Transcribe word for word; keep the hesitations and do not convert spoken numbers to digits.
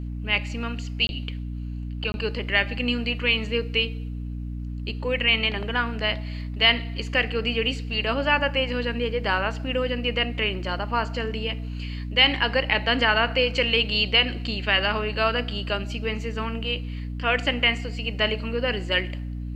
Maximum speed, क्योंकि उत्थे traffic नहीं हुंदी ट्रेन के उत्ते, इक्को ही ट्रेन ने लंघना हुंदा है। दैन इस करके उहदी जिहड़ी स्पीड है वो ज़्यादा तेज़ हो जाती है। जे ज़्यादा स्पीड हो जाती है दैन ट्रेन ज़्यादा फास्ट चलती है। दैन अगर ऐदा ज़्यादा तेज़ चलेगी दैन की फायदा होएगा, उहदा की कॉन्सीक्वेंसिस होणगे। थर्ड सेंटेंस तुसीं किद्दां लिखोगे, उहदा रिजल्ट